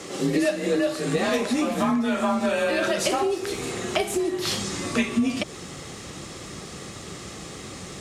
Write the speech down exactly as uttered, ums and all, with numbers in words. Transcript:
De techniek van de, van de, de stad. Ethniek. Ethniek. Techniek.